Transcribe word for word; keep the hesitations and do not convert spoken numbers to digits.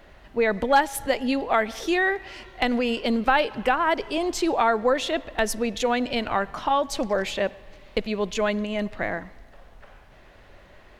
We are blessed that you are here, and we invite God into our worship as we join in our call to worship. If you will join me in prayer.